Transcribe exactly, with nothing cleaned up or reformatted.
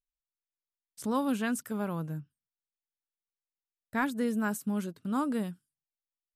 Слово женского рода. Каждый из нас может многое,